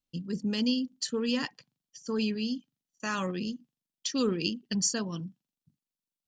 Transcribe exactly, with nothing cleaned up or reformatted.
with many Tauriac, Thoieri, Thauri, Turi, and so on.